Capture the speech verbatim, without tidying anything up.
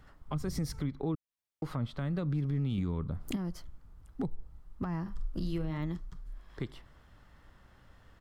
Assassin's Creed o Wolfenstein da birbirini yiyor orada. Evet. Bu. Bayağı yiyor yani. Peki.